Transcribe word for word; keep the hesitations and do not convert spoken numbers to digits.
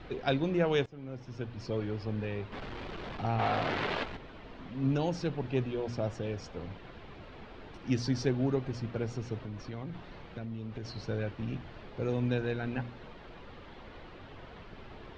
algún día voy a hacer uno de estos episodios donde uh, no sé por qué Dios hace esto. Y estoy seguro que si prestas atención, también te sucede a ti. Pero donde de la nada...